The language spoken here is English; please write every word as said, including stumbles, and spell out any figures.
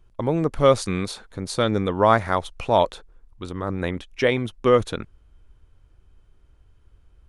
Among the persons concerned in the Rye House plot was a man named James Burton.